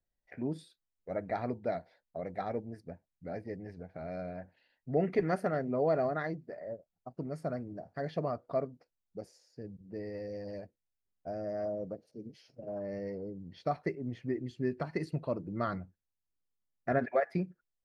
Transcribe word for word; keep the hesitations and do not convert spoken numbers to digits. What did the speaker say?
فلوس وارجعها له بضعف او ارجعها له بنسبه بازيد نسبه. فممكن مثلا اللي هو لو انا عايز اخد مثلا حاجه شبه القرض، بس ب... آه بس مش آه مش تحت مش ب... مش ب... تحت اسم قرض. بمعنى انا دلوقتي